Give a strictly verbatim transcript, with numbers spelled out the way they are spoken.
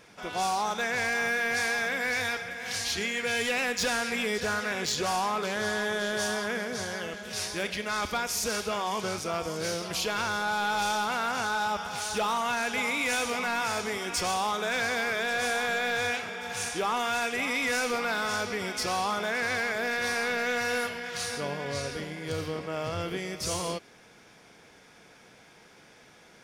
غالب شیوه جلیدن جالب یک نفس صدا بزد امشب یا علی ابن ابی طالب یا علی ابن ابی طالب یا علی ابن ابی طالب